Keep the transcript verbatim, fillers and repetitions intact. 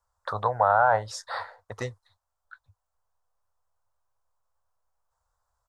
tudo mais.